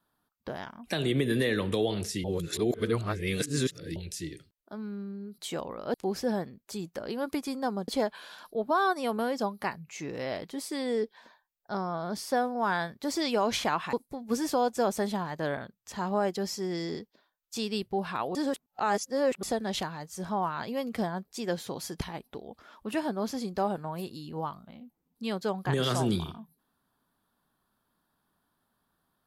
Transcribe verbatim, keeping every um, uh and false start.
对啊，但里面的内容都忘记，我我被电话声音了，就是忘记了。嗯，久了不是很记得，因为毕竟那么，而且我不知道你有没有一种感觉，就是呃，生完就是有小孩，不不不是说只有生小孩的人才会就是记忆力不好，我是说啊，就是生了小孩之后啊，因为你可能要记得琐事太多，我觉得很多事情都很容易遗忘。哎，你有这种感受吗？没有，那是你。